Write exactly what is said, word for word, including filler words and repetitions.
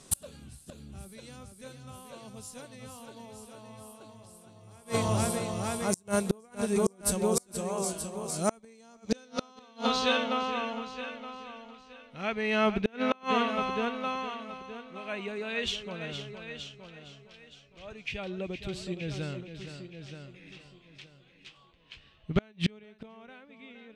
أبي عبد الله حسن يا مولا از من دو بعد گفتم استاد أبي عبد الله حسن أبي عبد الله وقیا یا عشق کنه باریکالله به تو سینه زن من جوری کارم گیر